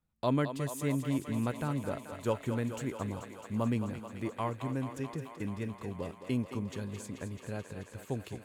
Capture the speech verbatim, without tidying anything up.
ꯑꯃꯔꯇ꯭ꯌ ꯁꯦꯟꯒꯤ ꯃꯇꯥꯡꯗ ꯗꯣꯀꯨꯃꯦꯟꯇꯔꯤ ꯑꯃ ꯃꯃꯤꯡꯅ ꯗꯤ ꯑꯥꯔꯒꯨꯃꯦꯟꯇꯦꯇꯤꯚ ꯏꯟꯗꯤꯌꯟ ꯀꯧꯕ ꯏꯪ ꯀꯨꯝꯖꯥ ꯂꯤꯁꯤꯡ ꯑꯅꯤ ꯇꯔꯥꯇꯔꯦꯠꯇ ꯐꯣꯡꯈꯤ꯫